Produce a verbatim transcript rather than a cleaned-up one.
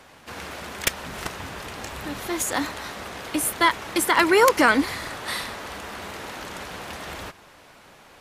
Professor, is that, is that a real gun?